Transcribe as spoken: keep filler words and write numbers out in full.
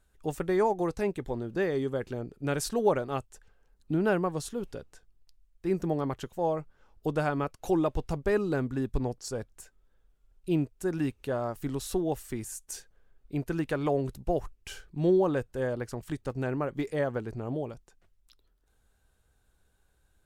Och för det jag går och tänker på nu, det är ju verkligen när det slår en att nu närmar vi slutet. Det är inte många matcher kvar. Och det här med att kolla på tabellen blir på något sätt inte lika filosofiskt, inte lika långt bort. Målet är liksom flyttat närmare. Vi är väldigt nära målet.